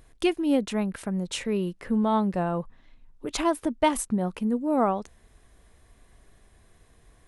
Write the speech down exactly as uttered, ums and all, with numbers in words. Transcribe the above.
Give me a drink from the tree Kumongo, which has the best milk in the world."